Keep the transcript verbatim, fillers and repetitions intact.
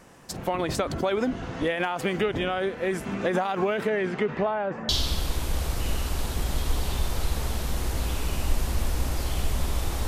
Finally start to play with him? Yeah, no, it's been good. You know, he's, he's a hard worker, he's a good player.